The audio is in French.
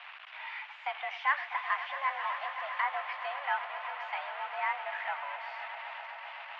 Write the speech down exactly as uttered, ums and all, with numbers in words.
Cette charte a finalement été adoptée lors du Conseil mondial de Florence.